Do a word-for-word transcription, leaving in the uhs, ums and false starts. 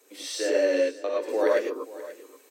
You said, uh, before I hit record.